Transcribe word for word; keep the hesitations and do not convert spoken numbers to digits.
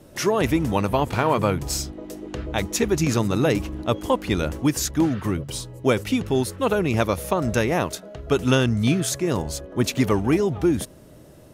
driving one of our powerboats. Activities on the lake are popular with school groups, where pupils not only have a fun day out, but learn new skills which give a real boost